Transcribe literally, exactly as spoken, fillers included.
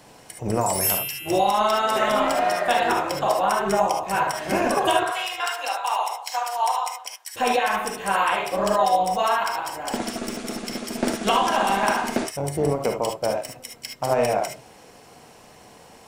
ผมหล่อไหมครับว้าวแฟนคลับตอบว่าหล่อค่ะจันจีมะเขือเปราะเฉพาะพยางค์สุดท้ายร้องว่าอะไรร้องอะไรค่ะจันจีมะเขือเปราะแต่อะไรอ่ะ